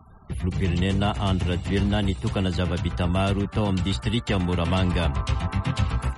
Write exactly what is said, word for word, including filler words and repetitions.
Filopirenena Andra Velona nitokana zava-bita maro tao amin'ny distrika Moramanga.